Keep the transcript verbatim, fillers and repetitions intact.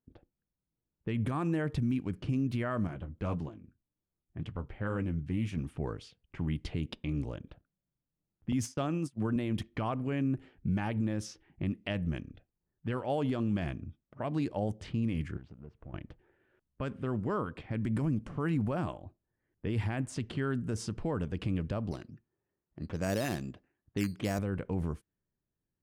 They'd gone there to meet with King Diarmid of Dublin and to prepare an invasion force to retake England. These sons were named Godwin, Magnus, and Edmund. They're all young men, probably all teenagers at this point. But their work had been going pretty well. They had secured the support of the King of Dublin. And to that end, they'd gathered over